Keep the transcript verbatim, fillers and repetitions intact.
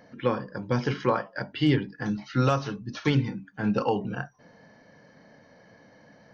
A butterfly appeared and fluttered between him and the old man.